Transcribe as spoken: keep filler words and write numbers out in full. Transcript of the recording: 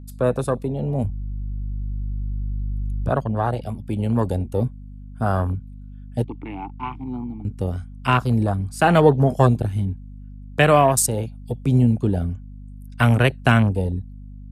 respeto sa opinion mo. Pero kunwari ang opinion mo ganito, um, eto pre, akin lang naman to. Akin lang. Sana wag mo kontrahin. Pero ako kasi, opinion ko lang. Ang rectangle